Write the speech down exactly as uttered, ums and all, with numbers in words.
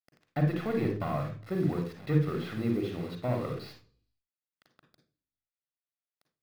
At the twentieth bar, Finworth differs from the original as follows.